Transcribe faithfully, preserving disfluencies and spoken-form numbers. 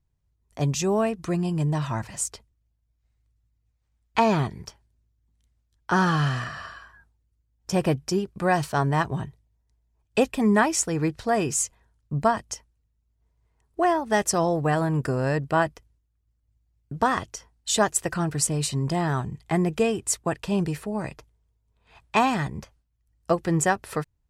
Enjoy bringing in the harvest. And. Ah. Take a deep breath on that one. It can nicely replace but. Well, that's all well and good, but. But shuts the conversation down and negates what came before it. And opens up for